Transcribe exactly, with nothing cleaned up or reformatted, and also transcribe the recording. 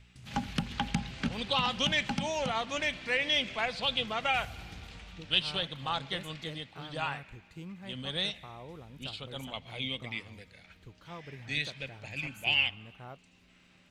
उनको आधुनिक टूल, आधुनिक ट्रेनिंग, पैसों की मदद, वैश्विक मार्केट उनके लिए खुल जाए, ये मेरे विश्वकर्मा भाइयों के लिए हमने कहा। देश में पहली बार